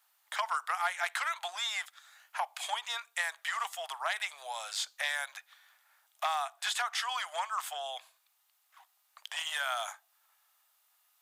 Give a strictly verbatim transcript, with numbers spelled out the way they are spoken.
covered, but I, I couldn't believe how poignant and beautiful the writing was, and uh, just how truly wonderful the uh,